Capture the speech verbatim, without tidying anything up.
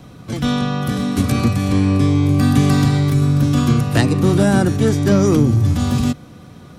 Frankie pulled out a pistol.